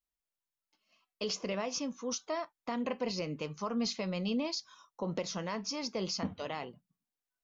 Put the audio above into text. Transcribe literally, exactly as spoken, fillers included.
Els treballs en fusta tant representen formes femenines com personatges del santoral.